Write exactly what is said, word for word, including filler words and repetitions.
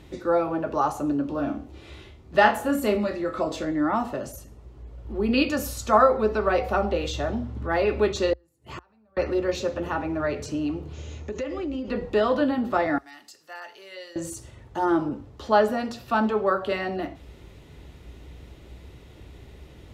to grow and to blossom and to bloom. That's the same with your culture in your office. We need to start with the right foundation, right? Which is having the right leadership and having the right team. But then we need to build an environment that is um, pleasant, fun to work in,